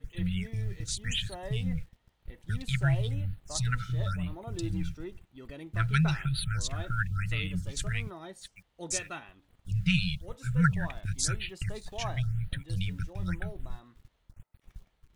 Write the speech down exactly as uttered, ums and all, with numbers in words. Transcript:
if you if you say if you say fucking shit when I'm on a losing streak, you're getting fucking banned. Alright? So either say something nice or get banned. Or just stay quiet. You know, you just stay quiet and just enjoy the mold, man.